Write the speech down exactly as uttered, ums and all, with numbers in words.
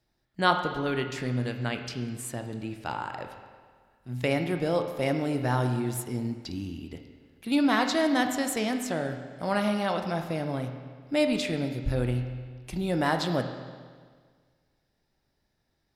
Not the bloated Truman of nineteen seventy-five. Vanderbilt family values indeed. Can you imagine? That's his answer. I want to hang out with my family. Maybe Truman Capote. Can you imagine what